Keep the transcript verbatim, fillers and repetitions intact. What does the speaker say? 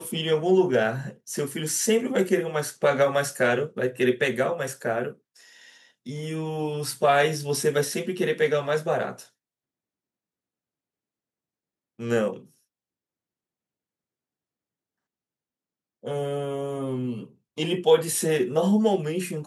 filho em algum lugar, seu filho sempre vai querer o mais, pagar o mais caro, vai querer pegar o mais caro, e os pais, você vai sempre querer pegar o mais barato. Não. Hum, ele pode ser normalmente